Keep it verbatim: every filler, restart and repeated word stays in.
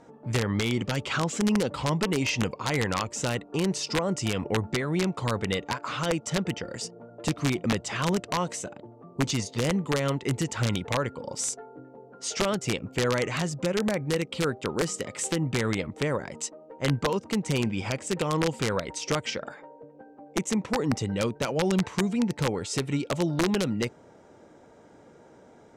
They're made by calcining a combination of iron oxide and strontium or barium carbonate at high temperatures to create a metallic oxide, which is then ground into tiny particles. Strontium ferrite has better magnetic characteristics than barium ferrite, and both contain the hexagonal ferrite structure. It's important to note that while improving the coercivity of aluminum nickel